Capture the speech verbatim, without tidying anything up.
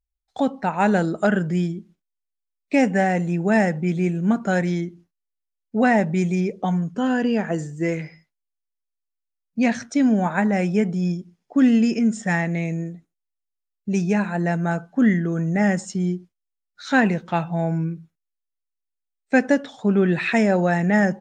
قط على الأرض كذا لوابل المطر وابل أمطار عزه يختم على يد كل إنسان ليعلم كل الناس خالقهم فتدخل الحيوانات